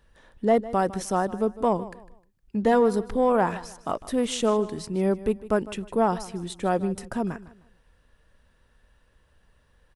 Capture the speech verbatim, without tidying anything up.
led by the side of a bog. There was a poor ass up to his shoulders near a big bunch of grass he was driving to come at.